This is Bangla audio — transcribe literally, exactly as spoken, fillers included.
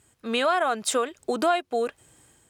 মেওয়ার অঞ্চল, উদয়পুর।